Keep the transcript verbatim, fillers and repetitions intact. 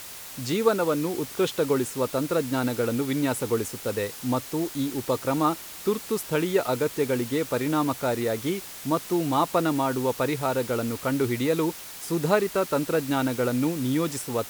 ಜೀವನವನ್ನು ಉತ್ಕೃಷ್ಟಗೊಳಿಸುವ ತಂತ್ರಜ್ಞಾನಗಳನ್ನು ವಿನ್ಯಾಸಗೊಳಿಸುತ್ತದೆ ಮತ್ತು ಈ ಉಪಕ್ರಮ ತುರ್ತು ಸ್ಥಳೀಯ ಅಗತ್ಯಗಳಿಗೆ ಪರಿಣಾಮಕಾರಿಯಾಗಿ ಮತ್ತು ಮಾಪನ ಮಾಡುವ ಪರಿಹಾರಗಳನ್ನು ಕಂಡುಹಿಡಿಯಲು ಸುಧಾರಿತ ತಂತ್ರಜ್ಞಾನಗಳನ್ನು ನಿಯೋಜಿಸುವತ್ತ